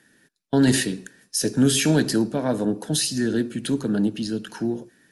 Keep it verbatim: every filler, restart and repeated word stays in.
En effet, cette notion était auparavant considérée plutôt comme un épisode court.